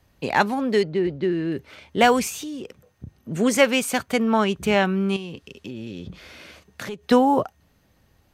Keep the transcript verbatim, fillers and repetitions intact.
Et avant de, de, de... Là aussi, vous avez certainement été amené et... très tôt